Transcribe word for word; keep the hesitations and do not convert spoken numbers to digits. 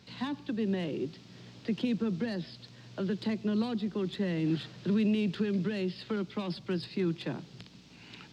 have to be made to keep abreast of the technological change that we need to embrace for a prosperous future.